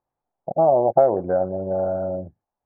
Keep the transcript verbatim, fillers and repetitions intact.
اه بحاول يعني.